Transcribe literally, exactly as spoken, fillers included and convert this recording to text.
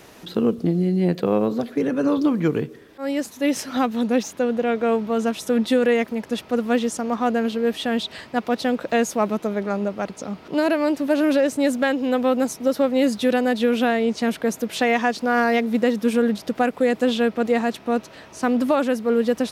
Absolutnie, nie, nie, to za chwilę będą znów dziury. No jest tutaj słabo dość tą drogą, bo zawsze są dziury, jak mnie ktoś podwozi samochodem, żeby wsiąść na pociąg, słabo to wygląda bardzo. No remont uważam, że jest niezbędny, no bo dosłownie jest dziura na dziurze i ciężko jest tu przejechać, no a jak widać dużo ludzi tu parkuje też, żeby podjechać pod sam dworzec, bo ludzie też